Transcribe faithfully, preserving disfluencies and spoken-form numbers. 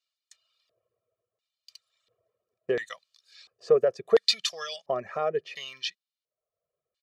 There you go. So that's a quick tutorial on how to change